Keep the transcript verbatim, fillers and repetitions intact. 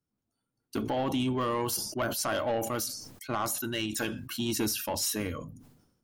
The Body Worlds website offers plastinated pieces for sale.